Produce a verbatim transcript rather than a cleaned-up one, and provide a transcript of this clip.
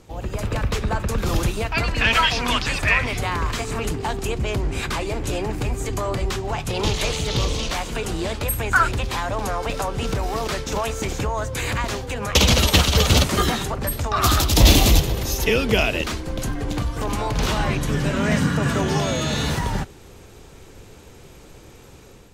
That's really a given. I am invincible and you are invisible. See, that's really a difference. Get out of my way or leave the world. The choice is yours. I don't kill my enemies. That's what the toys. Still got it. From Mumbai to the rest of the world.